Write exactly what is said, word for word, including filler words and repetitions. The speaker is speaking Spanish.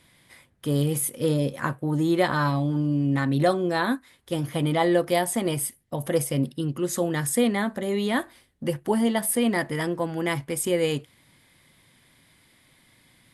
que es eh, acudir a una milonga, que en general lo que hacen es ofrecen incluso una cena previa. Después de la cena te dan como una especie de